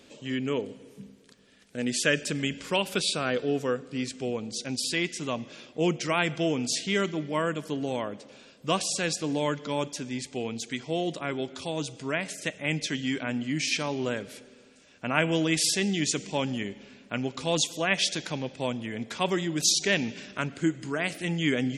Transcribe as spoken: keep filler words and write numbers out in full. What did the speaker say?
you know." Then he said to me, "Prophesy over these bones, and say to them, O dry bones, hear the word of the Lord. Thus says the Lord God to these bones, Behold, I will cause breath to enter you, and you shall live. And I will lay sinews upon you, and will cause flesh to come upon you, and cover you with skin, and put breath in you, and